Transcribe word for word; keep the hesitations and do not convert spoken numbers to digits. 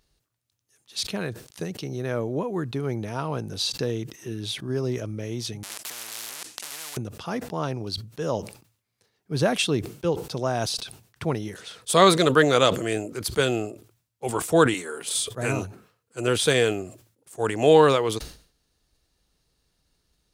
just kind of thinking, you know, what we're doing now in the state is really amazing. When the pipeline was built, it was actually built to last twenty years. So I was going to bring that up. I mean, it's been over forty years. Right and, on. And they're saying forty more. That was